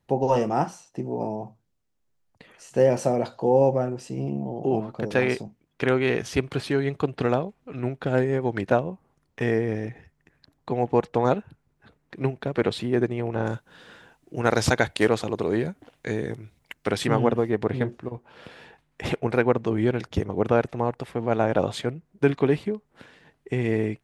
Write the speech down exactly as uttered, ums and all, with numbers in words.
poco de más, tipo, si te haya pasado las copas, algo así, o, o Uf, nunca te ¿cachai? pasó. Creo que siempre he sido bien controlado, nunca he vomitado eh, como por tomar, nunca, pero sí he tenido una, una resaca asquerosa el otro día. eh, pero sí me Mm, acuerdo que, por mm, ejemplo, un recuerdo vivo en el que me acuerdo de haber tomado harto fue para la graduación del colegio, eh,